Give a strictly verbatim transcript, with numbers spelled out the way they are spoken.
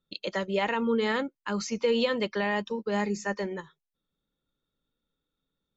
eta biharamunean auzitegian deklaratu behar izaten da.